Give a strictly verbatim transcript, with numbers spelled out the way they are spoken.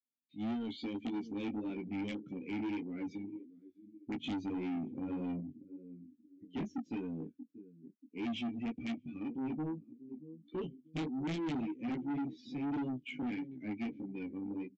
year or so for this label out of New York called eighty-eight Rising, which is a, uh, I guess it's a Asian hip-hop pop label. Cool. But really, every single track I get from them, I'm like,